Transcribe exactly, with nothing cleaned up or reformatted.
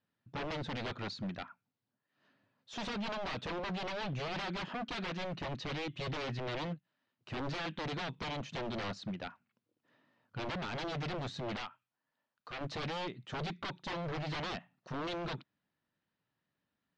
보면 소리가 그렇습니다. 수사기능과 정보기능을 유일하게 함께 가진 경찰이 비대해지면 견제할 도리가 없다는 주장도 나왔습니다. 그런데 많은 이들이 묻습니다. 검찰이 조직 걱정하기 전에 국민 걱정